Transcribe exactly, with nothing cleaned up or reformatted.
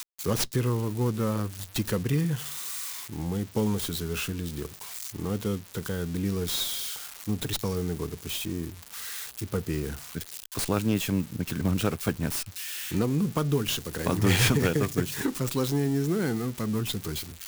двадцать первого года в декабре мы полностью завершили сделку. Но это такая длилась, ну, три с половиной года, почти эпопея. Посложнее, чем на Килиманджаро подняться. Нам, ну, подольше, по крайней мере. Подольше, да, это точно. Посложнее не знаю, но подольше точно.